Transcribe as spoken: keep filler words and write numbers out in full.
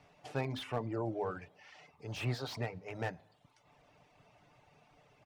things from your word. In Jesus' name, amen.